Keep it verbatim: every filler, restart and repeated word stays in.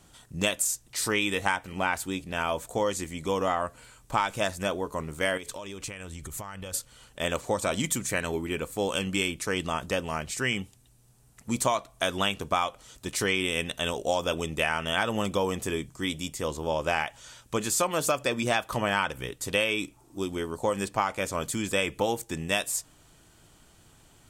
Nets trade that happened last week. Now, of course, if you go to our podcast network on the various audio channels, you can find us. And, of course, our YouTube channel where we did a full N B A trade line, deadline stream. We talked at length about the trade and, and all that went down. And I don't want to go into the great details of all that. But just some of the stuff that we have coming out of it. Today, we're recording this podcast on a Tuesday. Both the Nets